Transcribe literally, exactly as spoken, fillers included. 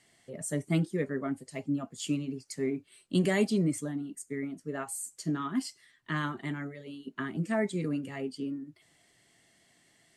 Yeah, so thank you everyone for taking the opportunity to engage in this learning experience with us tonight. Uh, and I really uh, encourage you to engage in